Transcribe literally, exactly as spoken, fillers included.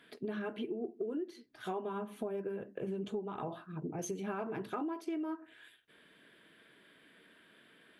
eine H P U und Traumafolgesymptome auch haben. Also sie haben ein Traumathema